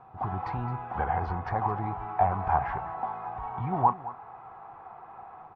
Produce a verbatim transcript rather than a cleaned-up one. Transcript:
With a team that has integrity and passion. You want